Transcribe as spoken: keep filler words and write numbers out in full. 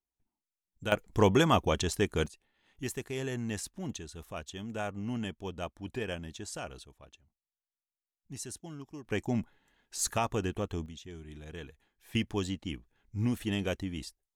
Dar problema cu aceste cărți este că ele ne spun ce să facem, dar nu ne pot da puterea necesară să o facem. Ni se spun lucruri precum: scapă de toate obiceiurile rele, fii pozitiv, nu fi negativist,